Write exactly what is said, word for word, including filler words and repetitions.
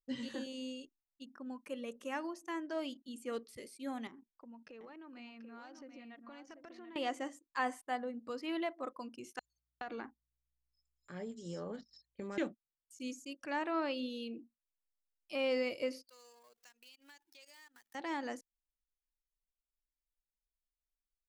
y y como que le queda gustando y y se obsesiona, como que bueno, me me voy a obsesionar con esa persona y hace has hasta lo imposible por conquistarla. Ay, Dios, qué malo. Sí, sí, claro, y, eh, esto también ma llega a matar a las